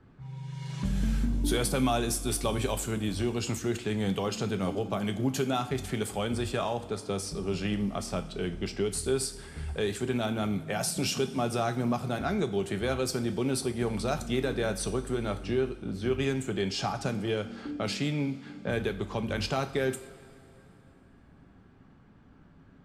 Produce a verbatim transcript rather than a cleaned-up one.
Zuerst einmal ist es, glaube ich, auch für die syrischen Flüchtlinge in Deutschland, in Europa eine gute Nachricht. Viele freuen sich ja auch, dass das Regime Assad äh, gestürzt ist. Äh, ich würde in einem ersten Schritt mal sagen, wir machen ein Angebot. Wie wäre es, wenn die Bundesregierung sagt, jeder, der zurück will nach Syrien, für den chartern wir Maschinen, äh, der bekommt ein Startgeld.